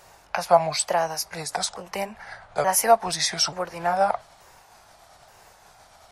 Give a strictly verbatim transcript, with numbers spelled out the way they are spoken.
Es va mostrar després descontent de la seva posició subordinada